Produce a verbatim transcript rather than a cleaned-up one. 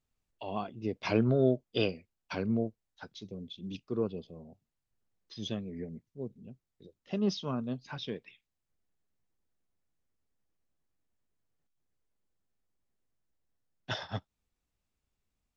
어, 이게 발목에, 발목 다치든지 미끄러져서 부상의 위험이 크거든요. 그래서 테니스화는 사셔야 돼요.